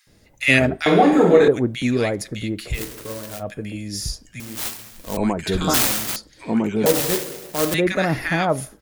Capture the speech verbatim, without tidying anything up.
And I wonder what it would be like to be a kid growing up in these these oh my goodness. Oh my goodness. Are they, are they going to have